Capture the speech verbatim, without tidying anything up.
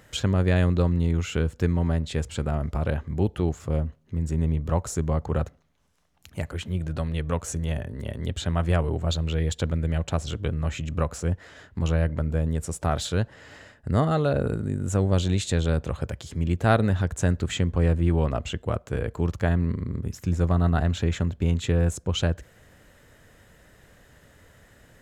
przemawiają do mnie już w tym momencie. Sprzedałem parę butów, między innymi Broxy, bo akurat jakoś nigdy do mnie Broxy nie, nie, nie przemawiały. Uważam, że jeszcze będę miał czas, żeby nosić Broxy, może jak będę nieco starszy. No ale zauważyliście, że trochę takich militarnych akcentów się pojawiło, na przykład kurtka M, stylizowana na M sześćdziesiąt pięć z poszetki.